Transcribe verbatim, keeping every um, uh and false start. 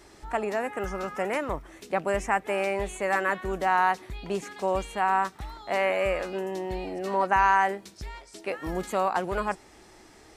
Calidades que nosotros tenemos, ya puede ser satén, seda natural, viscosa, eh, modal, que muchos, algunos